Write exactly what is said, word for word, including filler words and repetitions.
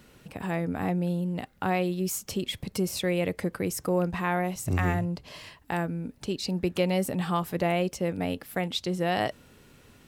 At home, I mean, I used to teach patisserie at a cookery school in Paris, mm-hmm. and um, teaching beginners in half a day to make French dessert.